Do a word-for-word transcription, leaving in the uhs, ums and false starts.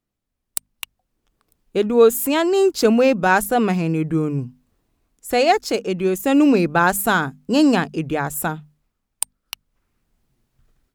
aduosia ne nkyɛmu ebiasa ma hene aduonu. Sɛ yɛkyɛ aduosia no mu ebiasa a, yɛnya aduasa.